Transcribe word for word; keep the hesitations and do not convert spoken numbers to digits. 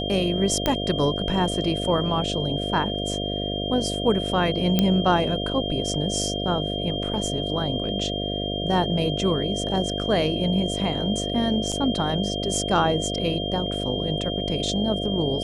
A respectable capacity for marshalling facts was fortified in him by a copiousness of impressive language that made juries as clay in his hands and sometimes disguised a doubtful interpretation of the rules